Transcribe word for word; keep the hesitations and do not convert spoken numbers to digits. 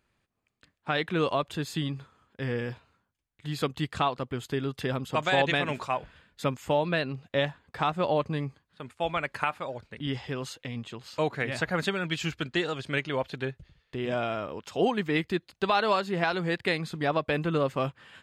har ikke levet op til sin, øh, ligesom de krav, der blev stillet til ham som formand. Og hvad formand, er det for nogle krav? Som formand af kaffeordning. Som formand af kaffeordning? I Hells Angels. Okay, ja. Så kan man simpelthen blive suspenderet, hvis man ikke lever op til det? Det er utrolig vigtigt. Det var det jo også i Herlev Headgang, som jeg var bandeleder for.